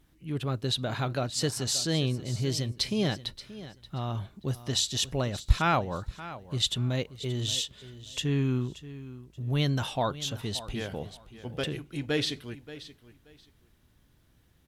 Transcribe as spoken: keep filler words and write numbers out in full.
you were talking about this, about how God sets the scene, and His intent uh, with this display of power is to make is to win the hearts of His people. Yeah. Well, ba- he basically